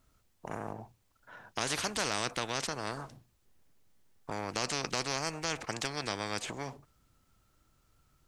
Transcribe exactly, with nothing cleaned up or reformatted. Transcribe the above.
어, 아직 한 달 남았다고 하잖아. 어, 나도, 나도 한 달 반 정도 남아가지고,